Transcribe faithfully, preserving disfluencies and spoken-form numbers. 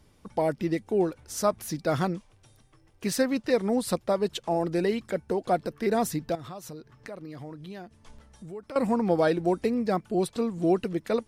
Party ਦੇ ਕੋਲ ਸੱਤ ਸੀਟਾਂ ਹਨ। ਕਿਸੇ ਵੀ ਧਿਰ ਨੂੰ ਸੱਤਾ ਵਿੱਚ ਆਉਣ ਦੇ ਲਈ ਘੱਟੋ ਘੱਟ ਤੇਰਾਂ ਸੀਟਾਂ ਹਾਸਲ ਕਰਨੀਆਂ ਹੋਣਗੀਆਂ। ਵੋਟਰ ਹੁਣ ਮੋਬਾਈਲ ਵੋਟਿੰਗ ਜਾਂ ਪੋਸਟਲ ਵੋਟ ਵਿਕਲਪ